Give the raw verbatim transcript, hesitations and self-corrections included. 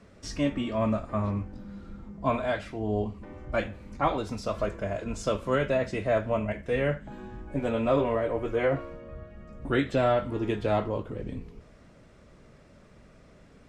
skimpy on the um on the actual like outlets and stuff like that. And so for it to actually have one right there and then another one right over there, great job, really good job, Royal Caribbean.